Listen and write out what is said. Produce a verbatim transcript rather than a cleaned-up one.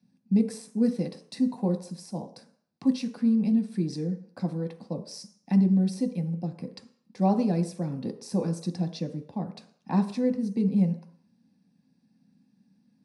Mix with it two quarts of salt. Put your cream in a freezer, cover it close, and immerse it in the bucket. Draw the ice round it so as to touch every part. After it has been in